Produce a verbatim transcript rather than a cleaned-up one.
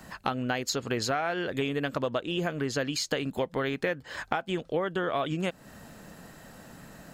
Ang Knights of Rizal, gayon din ang Kababaihang Rizalista Incorporated at yung Order, uh, yun nga,